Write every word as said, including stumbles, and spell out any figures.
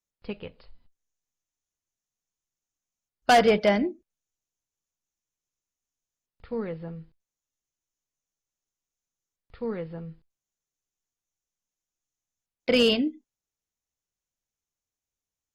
ticket. पर्यटन, tourism, tourism. Train,